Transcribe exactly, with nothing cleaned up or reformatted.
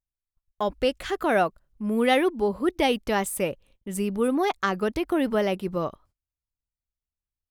অপেক্ষা কৰক, মোৰ আৰু বহুত দায়িত্ব আছে যিবোৰ মই আগতে কৰিব লাগিব।